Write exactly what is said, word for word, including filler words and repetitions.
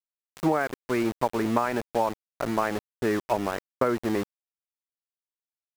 somewhere between probably minus one and minus two on my exposure meter.